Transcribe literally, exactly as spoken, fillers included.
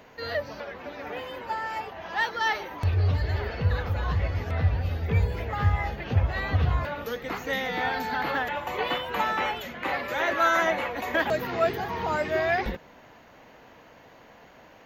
Look at Sam. Bye bye. Towards us, Carter.